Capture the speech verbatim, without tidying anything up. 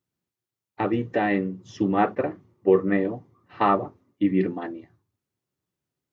Habita en Sumatra, Borneo, Java y Birmania.